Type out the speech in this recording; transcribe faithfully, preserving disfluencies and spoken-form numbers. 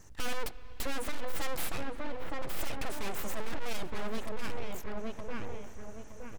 Um, to avoid some sacrifices are not made, we'll make a